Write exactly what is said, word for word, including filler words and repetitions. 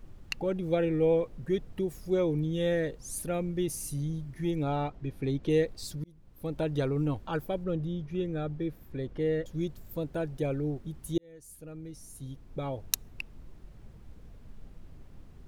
Cote d'Ivoire lɔ dzoe tofua oniɛ sran be si dzoe ŋa be fle yikɛ sweet fanta diallo nɔ. Alpha Blondy dzoe ŋa be fle yikɛ sweet fanta diallo itiɛ sran be si kpao.